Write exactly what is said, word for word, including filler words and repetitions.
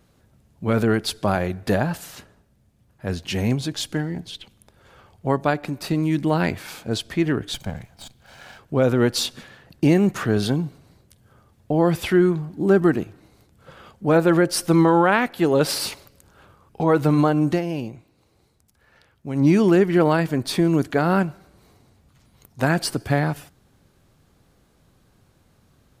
whether it's by death, as James experienced, or by continued life, as Peter experienced, whether it's in prison or through liberty, whether it's the miraculous or the mundane. When you live your life in tune with God, that's the path